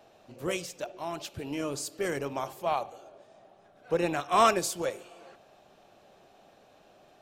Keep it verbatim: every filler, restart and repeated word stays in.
embrace the entrepreneurial spirit of my father, but in an honest way.